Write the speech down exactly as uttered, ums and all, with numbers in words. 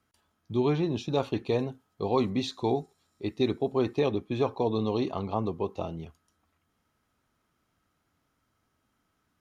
D'origine sud-africaine, Roy Biscoe était le propriétaire de plusieurs cordonneries en Grande-Bretagne.